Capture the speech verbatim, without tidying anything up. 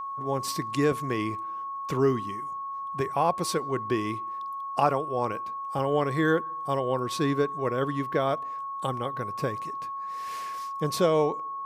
wants to give me through you. The opposite would be, I don't want it. I don't want to hear it. I don't want to receive it. Whatever you've got, I'm not going to take it. And so